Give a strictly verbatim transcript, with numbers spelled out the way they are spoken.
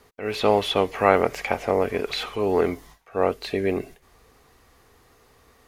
There is also a private Catholic school in Protivin.